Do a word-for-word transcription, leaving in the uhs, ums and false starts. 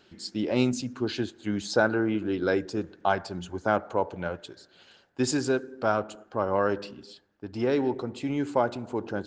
The A N C pushes through salary-related items without proper notice. This is about priorities. The D A will continue fighting for transparency